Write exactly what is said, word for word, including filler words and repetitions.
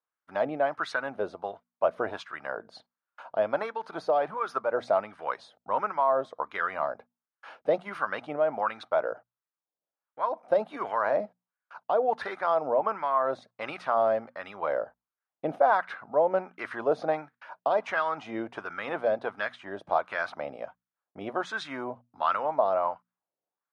ninety-nine percent Invisible, but for history nerds. I am unable to decide who has the better sounding voice, Roman Mars or Gary Arndt. Thank you for making my mornings better. Well, thank you, Jorge. I will take on Roman Mars anytime, anywhere. In fact, Roman, if you're listening, I challenge you to the main event of next year's Podcast Mania. Me versus you, mano a mano.